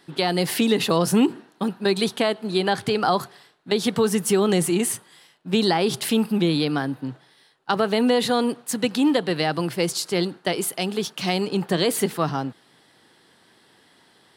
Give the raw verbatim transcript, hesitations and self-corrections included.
gerne viele Chancen und Möglichkeiten, je nachdem auch, welche Position es ist. Wie leicht finden wir jemanden? Aber wenn wir schon zu Beginn der Bewerbung feststellen, da ist eigentlich kein Interesse vorhanden,